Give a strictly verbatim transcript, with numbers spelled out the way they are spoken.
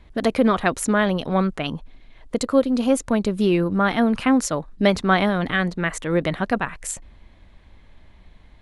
but I could not help smiling at one thing, that according to his point of view, my own counsel meant my own and Master Ribbon Huckaback's.